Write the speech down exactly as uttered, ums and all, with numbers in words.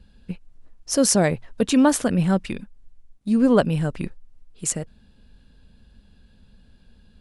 So sorry, but you must let me help you. You will let me help you, he said.